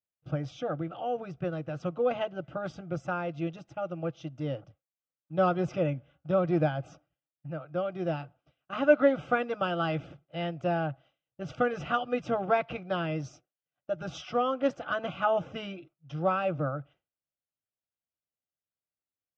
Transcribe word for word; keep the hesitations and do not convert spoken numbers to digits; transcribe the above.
place. Sure, we've always been like that. So go ahead to the person beside you and just tell them what you did. No, I'm just kidding. Don't do that. No, don't do that. I have a great friend in my life, and uh, this friend has helped me to recognize that the strongest unhealthy driver